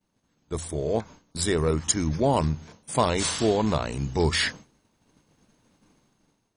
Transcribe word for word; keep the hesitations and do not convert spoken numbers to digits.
The four zero two one five four nine Bush.